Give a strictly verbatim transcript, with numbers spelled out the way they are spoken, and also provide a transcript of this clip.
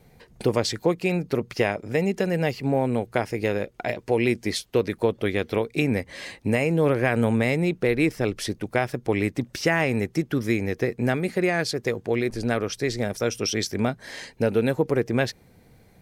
Το βασικό κίνητρο πια δεν ήταν να έχει μόνο κάθε πολίτης το δικό του γιατρό, είναι να είναι οργανωμένη η περίθαλψη του κάθε πολίτη, ποια είναι, τι του δίνεται, να μην χρειάζεται ο πολίτης να αρρωστήσει για να φτάσει στο σύστημα, να τον έχω προετοιμάσει.